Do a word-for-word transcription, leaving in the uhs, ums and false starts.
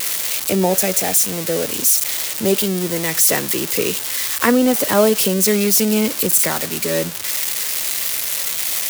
in multitasking abilities, making you the next M V P. I mean, if the L A Kings are using it, it's gotta be good.